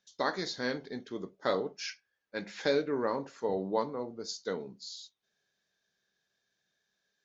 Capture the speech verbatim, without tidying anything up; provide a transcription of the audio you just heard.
stuck his hand into the pouch and felt around for one of the stones.